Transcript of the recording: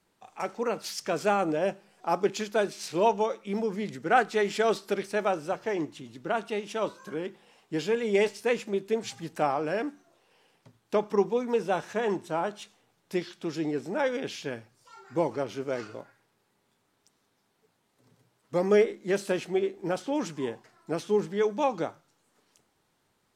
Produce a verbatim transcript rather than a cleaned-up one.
akurat wskazane, aby czytać słowo i mówić: bracia i siostry, chcę was zachęcić. Bracia i siostry, jeżeli jesteśmy tym szpitalem, to próbujmy zachęcać tych, którzy nie znają jeszcze Boga żywego. Bo my jesteśmy na służbie, na służbie u Boga.